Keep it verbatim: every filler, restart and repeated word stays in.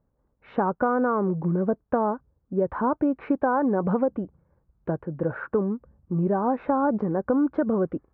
शाकानां गुणवत्ता यथापेक्षिता न भवति, तत् द्रष्टुं निराशाजनकं च भवति।